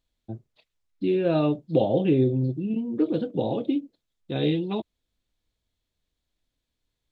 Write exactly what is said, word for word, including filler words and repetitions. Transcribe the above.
Chứ ờ, bổ thì cũng rất là thích bổ chứ. Trời, nấu